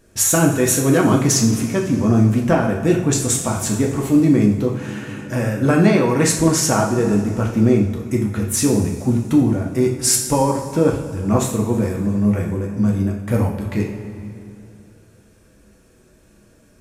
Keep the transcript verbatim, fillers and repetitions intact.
interessante e, se vogliamo, anche significativo, no? Invitare per questo spazio di approfondimento eh, la neo responsabile del Dipartimento Educazione, Cultura e Sport del nostro governo, onorevole Marina Carobbio, che